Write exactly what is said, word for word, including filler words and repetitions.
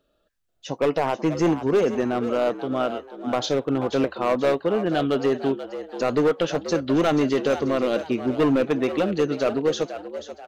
সকালটা হাতিরঝিল ঘুরে দেন আমরা তোমার বাসার ওখানে হোটেলে খাওয়া দাওয়া করে দেন আমরা, যেহেতু জাদুঘরটা সবচেয়ে দূর, আমি যেটা তোমার আর কি গুগল ম্যাপে দেখলাম, যেহেতু জাদুঘর সব